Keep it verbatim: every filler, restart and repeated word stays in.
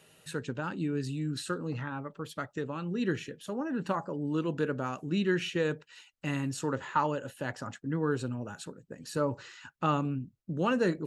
research about you is you certainly have a perspective on leadership. So I wanted to talk a little bit about leadership and sort of how it affects entrepreneurs and all that sort of thing. So um, one of the